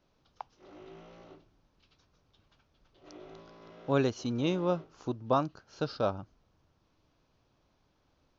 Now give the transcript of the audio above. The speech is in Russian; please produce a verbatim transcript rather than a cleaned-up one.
оля синеева фуд банк сша